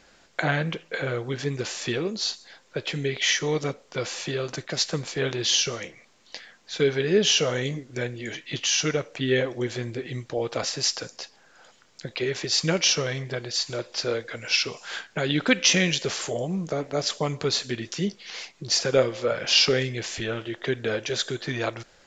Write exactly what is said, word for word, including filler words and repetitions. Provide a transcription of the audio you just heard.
and uh, within the fields that you make sure that the field, the custom field is showing. So if it is showing, then you, it should appear within the import assistant. Okay, if it's not showing, then it's not uh, going to show. Now you could change the form. That, that's one possibility. Instead of uh, showing a field, you could uh, just go to the advanced